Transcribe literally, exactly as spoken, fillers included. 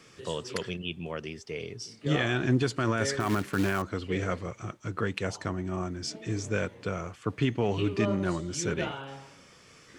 Well, it's what we need more these days. Yeah, and just my last comment for now, because we have a, a great guest coming on, is is that uh, for people who didn't know in the city,